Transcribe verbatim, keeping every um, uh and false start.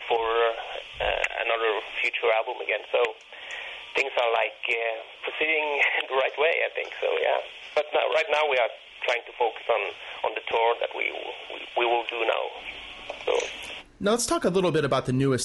for uh, another future album again. So things are like uh, proceeding the right way, I think. So yeah, but now, right now we are trying to focus on, on the tour that we, we we will do now. So now let's talk a little bit about the newest